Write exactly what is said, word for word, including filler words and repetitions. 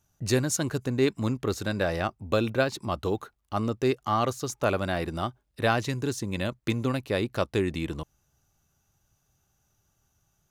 ജനസംഘത്തിന്റെ മുൻ പ്രസിഡന്റായ ബൽരാജ് മധോക് അന്നത്തെ ആർഎസ്എസ് തലവനായിരുന്ന രാജേന്ദ്ര സിങ്ങിന് പിന്തുണയ്ക്കായി കത്തെഴുതിയിരുന്നു.